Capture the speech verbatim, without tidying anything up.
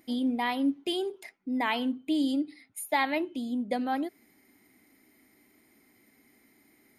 In nineteen seventeen, the monument